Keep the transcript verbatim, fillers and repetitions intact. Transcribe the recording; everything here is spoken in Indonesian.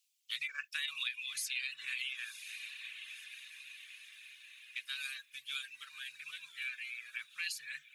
Jadi rasanya mau emosi aja, iya. Kita tujuan bermain game kan nyari refresh ya.